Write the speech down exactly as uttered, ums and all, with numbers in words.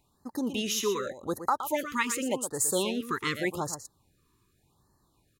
You can be sure with upfront pricing that's the same for every customer.